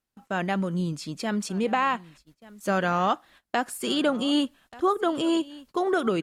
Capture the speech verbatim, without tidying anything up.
vào năm một nghìn chín trăm chín mươi ba. Do đó, bác sĩ đông y, thuốc đông y cũng được đổi